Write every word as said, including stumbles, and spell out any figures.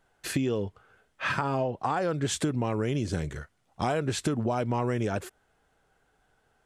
feel how I understood Ma Rainey's anger. I understood why Ma Rainey, I'd